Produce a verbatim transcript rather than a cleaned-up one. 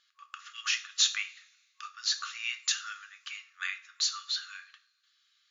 but before she could speak, Bubba's clear tone again made themselves heard.